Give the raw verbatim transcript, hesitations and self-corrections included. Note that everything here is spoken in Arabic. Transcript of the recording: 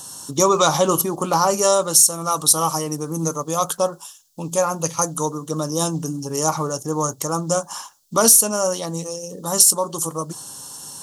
الجو بيبقى حلو فيه وكل حاجة، بس أنا لا بصراحة يعني بميل للربيع أكتر. وإن كان عندك حق هو بيبقى مليان بالرياح والأتربة والكلام ده، بس أنا يعني بحس برضو في الربيع